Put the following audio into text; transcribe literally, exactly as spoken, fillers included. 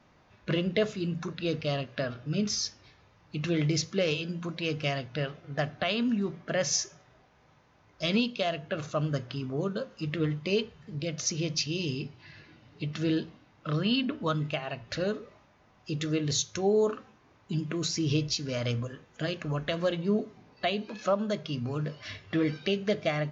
printf input a character means it will display input a character. The time you press any character from the keyboard, it will take get cha, it will read one character, it will store into ch variable, right? Whatever you type from the keyboard, it will take the character